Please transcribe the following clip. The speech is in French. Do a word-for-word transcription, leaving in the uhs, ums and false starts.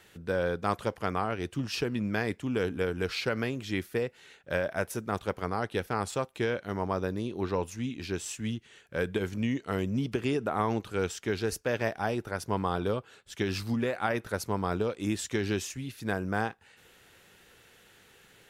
de, d'entrepreneur et tout le cheminement et tout le, le, le chemin que j'ai fait euh, à titre d'entrepreneur qui a fait en sorte qu'à un moment donné, aujourd'hui, je suis euh, devenu un hybride entre ce que j'espérais être à ce moment-là, ce que je voulais être à ce moment-là et ce que je suis finalement